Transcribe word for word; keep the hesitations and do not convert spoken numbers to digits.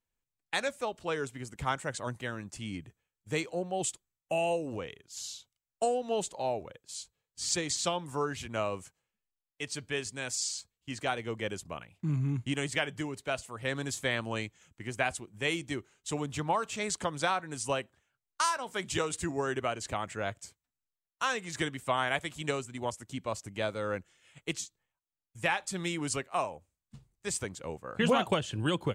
N F L players, because the contracts aren't guaranteed, they almost always, almost always say some version of, it's a business, he's got to go get his money. Mm-hmm. You know, he's got to do what's best for him and his family because that's what they do. So when Ja'Marr Chase comes out and is like, I don't think Joe's too worried about his contract. I think he's going to be fine. I think he knows that he wants to keep us together. And it's that to me was like, oh, this thing's over. Here's well, my question real quick.